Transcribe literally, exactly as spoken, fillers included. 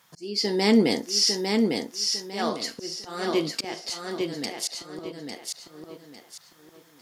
These amendments, these amendments, dealt with bonded debt, bonded amendments, bonded amendments, bonded amendments.